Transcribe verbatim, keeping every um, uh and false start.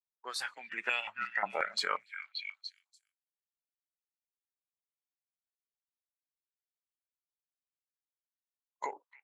cosas complicadas me encanta demasiado. Co-